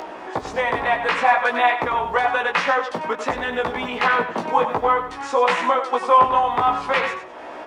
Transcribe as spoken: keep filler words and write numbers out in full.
Standing at the tabernacle, rather the church, pretending to be hurt, wouldn't work, so a smirk was all on my face.